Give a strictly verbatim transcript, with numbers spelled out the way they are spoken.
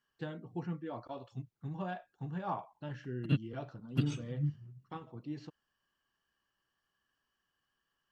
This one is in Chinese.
呼声比较高的蓬蓬佩蓬佩奥，但是也可能因为川普第一次